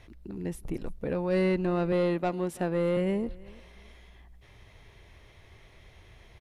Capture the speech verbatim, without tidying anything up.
un estilo. Pero bueno, a ver, vamos a ver.